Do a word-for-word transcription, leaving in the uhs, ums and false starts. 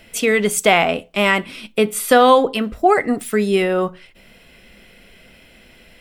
It's here to stay. And it's so important for you